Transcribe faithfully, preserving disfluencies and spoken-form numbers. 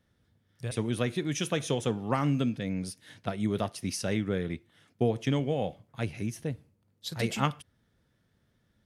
Yeah. So it was like it was just like sort of random things that you would actually say, really. But you know what? I hated it. So did I you...